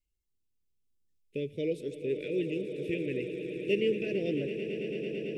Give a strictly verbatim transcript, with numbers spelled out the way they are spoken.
طب خلاص قشطة، يبقى أول يوم كافيه وملاهي، تاني يوم بقى أنا أقول لك